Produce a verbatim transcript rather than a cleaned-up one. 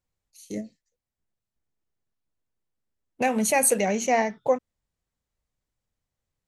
行，那我们下次聊一下光。